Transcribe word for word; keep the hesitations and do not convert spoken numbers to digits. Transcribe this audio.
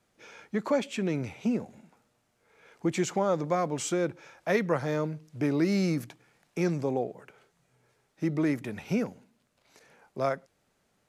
You're questioning Him, which is why the Bible said Abraham believed in the Lord. He believed in Him. Like